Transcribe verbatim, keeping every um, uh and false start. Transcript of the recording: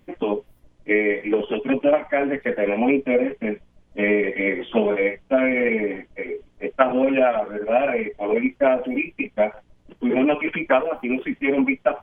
eh, los otros dos alcaldes que tenemos intereses eh, eh, sobre esta eh, eh, esta joya, ¿verdad?, ecológica turística, fueron notificados, aquí no se hicieron vistas